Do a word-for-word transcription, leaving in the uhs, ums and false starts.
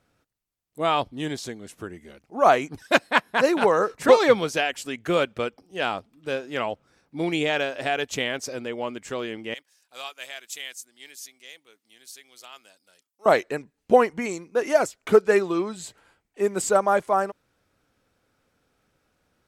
Well, Munising was pretty good. Right. They were. Trillium was actually good, but, yeah, the you know, Mooney had a had a chance, and they won the Trillium game. I thought they had a chance in the Munising game, but Munising was on that night. Right, and point being that, yes, could they lose in the semifinal?